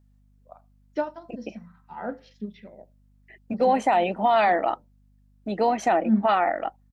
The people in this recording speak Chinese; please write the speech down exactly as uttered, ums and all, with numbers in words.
教当地小孩足球。你跟我想一块儿了，你跟我想一块儿了。嗯